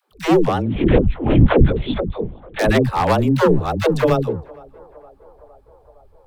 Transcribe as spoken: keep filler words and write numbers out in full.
તે વાનગી જોઈ પણ નથી શકતો. તેને ખાવાની તો વાત જ જવા દો.